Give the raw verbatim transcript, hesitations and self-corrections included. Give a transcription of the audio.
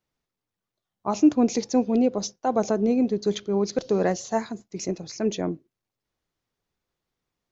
Олонд хүндлэгдсэн хүний бусаддаа болоод нийгэмд үзүүлж буй үлгэр дуурайл сайхан сэтгэлийн тусламж юм.